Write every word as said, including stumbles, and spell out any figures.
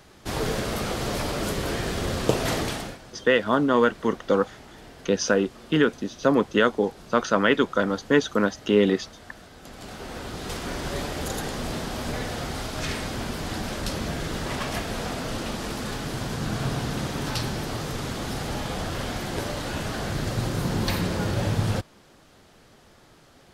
S V Hannover Burgdorf, kes sai hiljuti samuti jagu Saksamaa edukaimast meeskonnast Kielist.